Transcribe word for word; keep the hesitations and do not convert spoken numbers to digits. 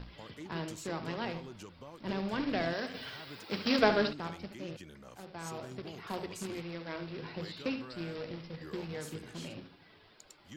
um, throughout my life. And I wonder if you've ever stopped to think about how the community around you has shaped you into who you're becoming.